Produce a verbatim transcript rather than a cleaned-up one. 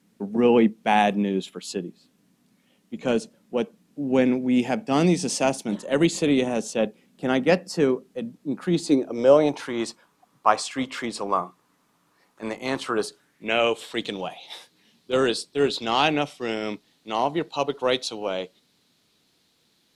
really bad news for cities. Because what, when we have done these assessments, every city has said, can I get to increasing a million trees by street trees alone? And the answer is no freaking way. There is, there is not enough room in all of your public rights of way